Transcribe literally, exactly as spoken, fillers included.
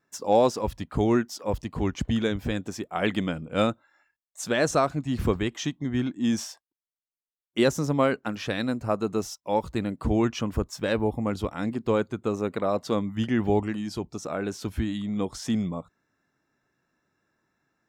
aus auf die Colts, auf die Colts-Spieler im Fantasy allgemein. Ja. Zwei Sachen, die ich vorweg schicken will, ist, erstens einmal, anscheinend hat er das auch den Colts schon vor zwei Wochen mal so angedeutet, dass er gerade so am Wiggelwoggel ist, ob das alles so für ihn noch Sinn macht.